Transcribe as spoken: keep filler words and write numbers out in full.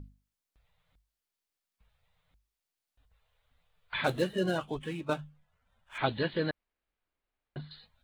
حدثنا قتيبة حدثنا